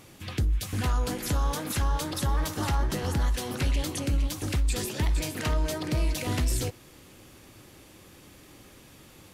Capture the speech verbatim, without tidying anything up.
Now we're torn, torn, torn apart. There's nothing we can do. Just let me go, we'll meet again soon.